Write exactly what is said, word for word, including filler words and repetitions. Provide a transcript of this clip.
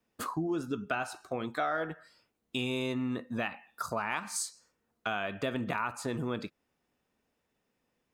who was the best point guard in that class. Uh, Devin Dotson, who went to